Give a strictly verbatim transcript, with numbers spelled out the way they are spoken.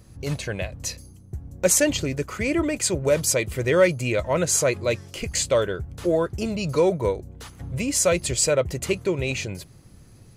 Internet. Essentially, the creator makes a website for their idea on a site like Kickstarter or Indiegogo. These sites are set up to take donations,